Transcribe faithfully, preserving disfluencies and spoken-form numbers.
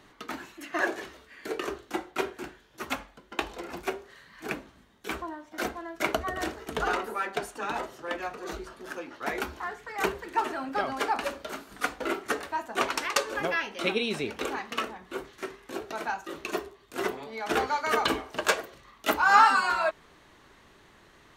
Oh, do I just start right after she's complete, right? Go, Dylan, go, go. Dylan, go. Faster. Faster like nope. I did. Take it easy. Take your time, take your time. Go faster. There you go, go, go, go, go. Oh!